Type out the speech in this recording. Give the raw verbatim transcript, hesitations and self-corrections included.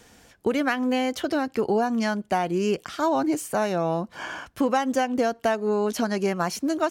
우리 막내 초등학교 오 학년 딸이 하원했어요. 부반장 되었다고 저녁에 맛있는 거